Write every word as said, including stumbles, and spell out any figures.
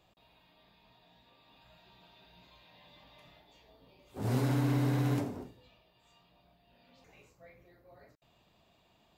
Nice breakthrough board.